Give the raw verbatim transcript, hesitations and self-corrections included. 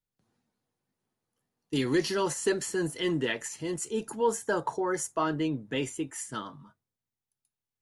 The original Simpson's index hence equals the corresponding basic sum.